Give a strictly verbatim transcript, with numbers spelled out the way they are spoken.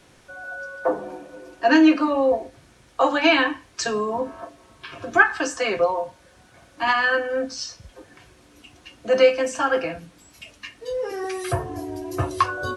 And then you go over here to the breakfast table, and the day can start again.